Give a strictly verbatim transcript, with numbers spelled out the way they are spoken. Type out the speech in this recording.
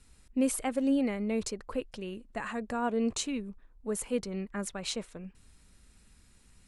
Miss Evelina noted quickly that her garden, too, was hidden as by chiffon.